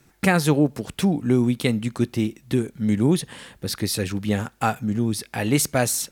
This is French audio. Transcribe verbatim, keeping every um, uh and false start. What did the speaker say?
quinze euros pour tout le week-end du côté de Mulhouse, parce que ça joue bien à Mulhouse, à l'espace